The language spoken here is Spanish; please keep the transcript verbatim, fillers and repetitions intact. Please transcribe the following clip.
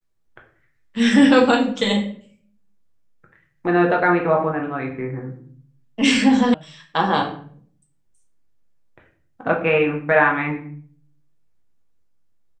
¿Por qué? Bueno, me toca a mí, te voy a poner uno difícil. Ajá. Ok, espérame.